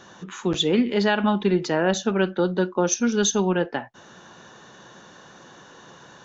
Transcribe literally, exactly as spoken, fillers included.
El fusell és arma utilitzada sobretot de cossos de seguretat.